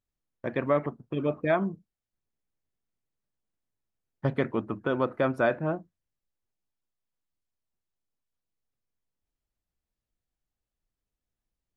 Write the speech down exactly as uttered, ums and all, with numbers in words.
فاكر بقى كنت بتقبض كام؟ فاكر كنت بتقبض كام ساعتها؟